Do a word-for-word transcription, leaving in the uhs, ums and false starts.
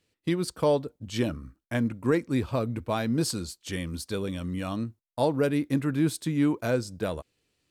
He was called Jim, and greatly hugged by Missus James Dillingham Young, already introduced to you as Della.